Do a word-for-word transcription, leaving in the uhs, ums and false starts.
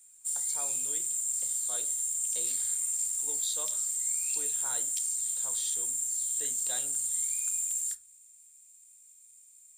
Atalnwyd effaith eich, glywsoch, hwyrhau, calsiwm, deugain,